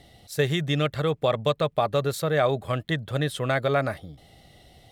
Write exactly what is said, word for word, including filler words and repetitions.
ସେହି ଦିନଠାରୁ ପର୍ବତ ପାଦଦେଶରେ ଆଉ ଘଂଟିଧ୍ୱନି ଶୁଣାଗଲା ନାହିଁ ।